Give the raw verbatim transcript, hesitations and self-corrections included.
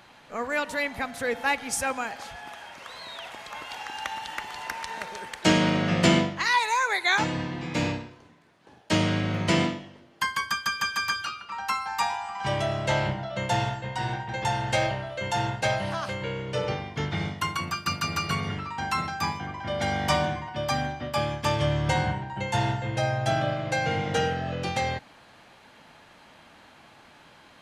A real dream come true. Thank you so much. Hey, there we go.